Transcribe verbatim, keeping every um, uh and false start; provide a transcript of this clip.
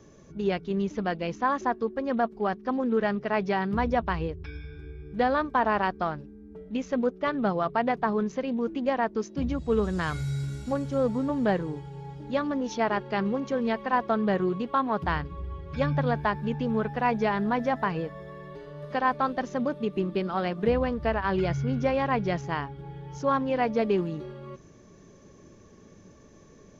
diyakini sebagai salah satu penyebab kuat kemunduran kerajaan Majapahit. Dalam Pararaton, disebutkan bahwa pada tahun seribu tiga ratus tujuh puluh enam, muncul gunung baru, yang mengisyaratkan munculnya keraton baru di Pamotan, yang terletak di timur kerajaan Majapahit. Keraton tersebut dipimpin oleh Brewengker alias Wijaya Rajasa, suami Raja Dewi.